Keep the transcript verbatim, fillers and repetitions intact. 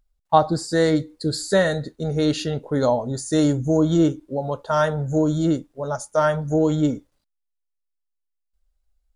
how to say to send in Haitian Creole. You say voyer one more time, voyer one last time, voyer.